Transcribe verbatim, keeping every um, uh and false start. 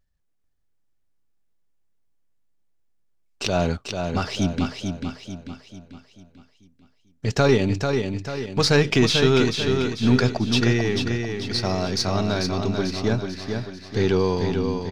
Claro, claro, más hippie, más hippie, más hippie, más hippie, más hippie. Está bien, está bien, está bien. Vos sabés que, yo, que yo, yo nunca escuché, nunca escuché esa, esa banda del Matón Policía, pero, pero